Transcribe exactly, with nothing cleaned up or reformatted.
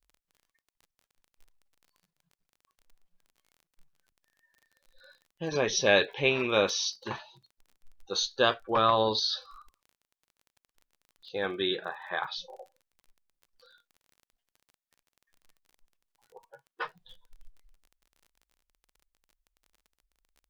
As I said, painting the st the step wells can be a hassle.